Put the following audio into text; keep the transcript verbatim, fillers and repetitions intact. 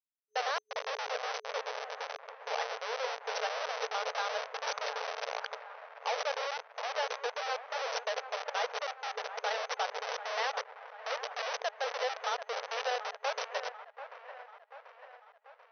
Ministerpräsident Martin Söder